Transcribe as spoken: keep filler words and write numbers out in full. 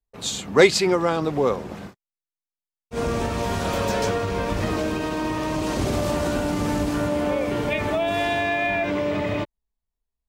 It's racing around the world.